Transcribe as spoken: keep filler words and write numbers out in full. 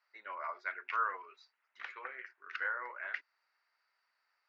you know, Alexander Burrows, Decoy, Rivero, and